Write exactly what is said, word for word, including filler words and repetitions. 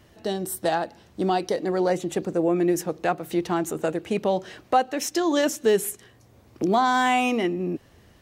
That you might get in a relationship with a woman who's hooked up a few times with other people, but there still is this line and